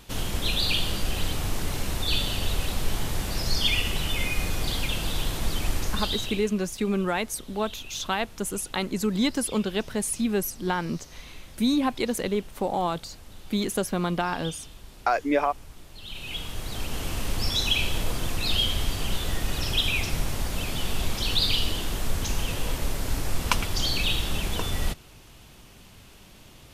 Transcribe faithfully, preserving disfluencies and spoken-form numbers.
Habe ich gelesen, dass Human Rights Watch schreibt, das ist ein isoliertes und repressives Land. Wie habt ihr das erlebt vor Ort? Wie ist das, wenn man da ist? Äh, wir haben